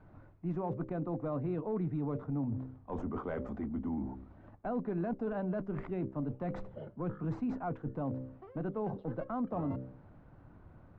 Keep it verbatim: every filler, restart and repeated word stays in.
die zoals bekend ook wel heer Olivier wordt genoemd. Als u begrijpt wat ik bedoel. Elke letter en lettergreep van de tekst wordt precies uitgeteld, met het oog op de aantallen.